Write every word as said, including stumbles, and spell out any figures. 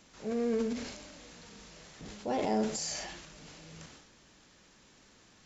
mm what else